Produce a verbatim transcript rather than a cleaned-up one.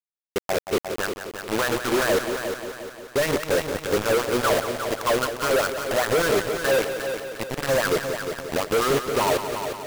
went away. Then it came to know what we know. I went away. I heard it say, it's an hour. What there is God.